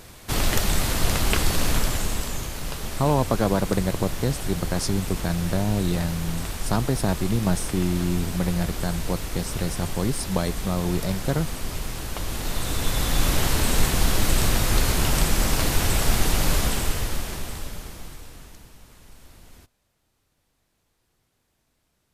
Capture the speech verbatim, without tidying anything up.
Halo, apa kabar pendengar podcast? Terima kasih untuk Anda yang sampai saat ini masih mendengarkan podcast Reza Voice baik melalui Anchor